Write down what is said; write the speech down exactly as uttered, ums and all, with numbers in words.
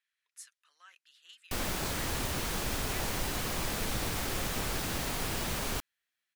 It's a polite behavior.